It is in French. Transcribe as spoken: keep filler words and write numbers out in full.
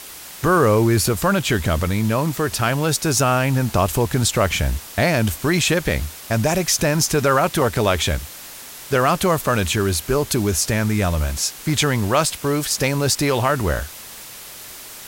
Burrow is a furniture company known for timeless design and thoughtful construction, and free shipping, and that extends to their outdoor collection. Their outdoor furniture is built to withstand the elements, featuring rust-proof stainless steel hardware.